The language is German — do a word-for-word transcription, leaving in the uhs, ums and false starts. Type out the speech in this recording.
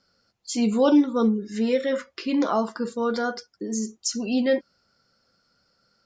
Sie wurden von Werefkin aufgefordert, zu ihnen